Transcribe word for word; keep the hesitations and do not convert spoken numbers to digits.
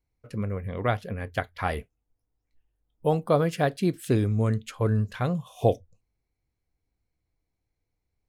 รัฐธรรมนูญแห่งราชอาณาจักรไทยองค์กรวิชาชีพสื่อมวลชนทั้งหก